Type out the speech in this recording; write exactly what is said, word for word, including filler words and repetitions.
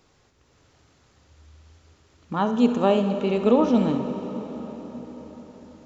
мозги твои не перегружены